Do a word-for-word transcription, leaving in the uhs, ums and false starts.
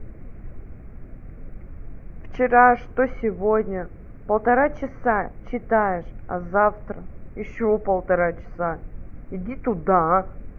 Вчера, что сегодня. Полтора часа читаешь, а завтра еще полтора часа. Иди туда.